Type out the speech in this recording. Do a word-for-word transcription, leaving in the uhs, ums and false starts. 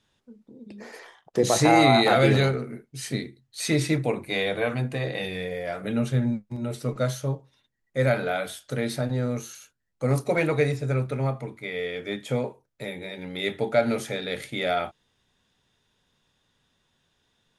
¿Te pasa Sí, a a ver, ti o no? yo sí, sí, sí, porque realmente, eh, al menos en nuestro caso, eran las tres años. Conozco bien lo que dices de la autónoma porque, de hecho, en, en mi época no se elegía